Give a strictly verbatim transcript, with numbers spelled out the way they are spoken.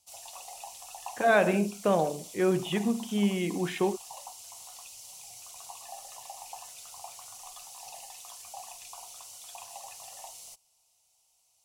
Cara, então, eu digo que o show.